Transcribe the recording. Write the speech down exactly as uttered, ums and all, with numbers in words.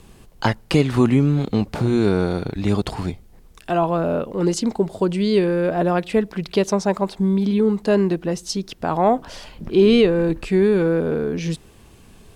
À quel volume on peut euh, les retrouver ? Alors, euh, on estime qu'on produit euh, à l'heure actuelle plus de quatre cent cinquante millions de tonnes de plastique par an et euh, que euh, juste